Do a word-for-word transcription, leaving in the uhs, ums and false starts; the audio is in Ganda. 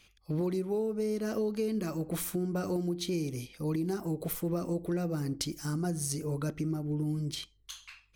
Buli lw'obeera ogenda okufumba omuceere olina okufuba okulaba nti amazzi ogapima bulungi.